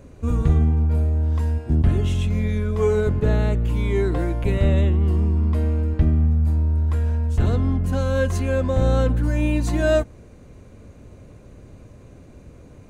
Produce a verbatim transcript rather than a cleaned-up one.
We wish you were back here again. Sometimes your mind dreams your